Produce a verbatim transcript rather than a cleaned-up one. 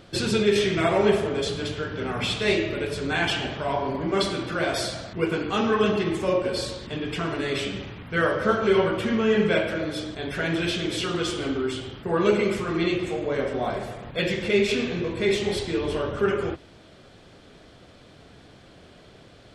This is an issue not only for this district and our state, but it's a national problem we must address with an unrelenting focus and determination. There are currently over two million veterans and transitioning service members who are looking for a meaningful way of life. Education and vocational skills are critical.